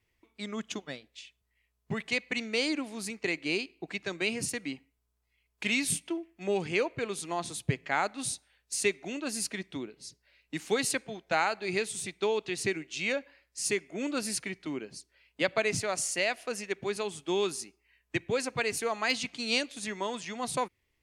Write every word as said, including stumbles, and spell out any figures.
inutilmente. Porque primeiro vos entreguei o que também recebi. Cristo morreu pelos nossos pecados, segundo as Escrituras, e foi sepultado e ressuscitou ao terceiro dia, segundo as Escrituras, e apareceu a Cefas e depois aos doze. Depois apareceu a mais de quinhentos irmãos de uma só vez,